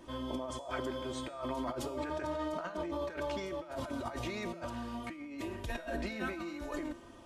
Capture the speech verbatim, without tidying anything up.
ومع صاحب البستان ومع زوجته. هذه التركيبة العجيبة في تأديبه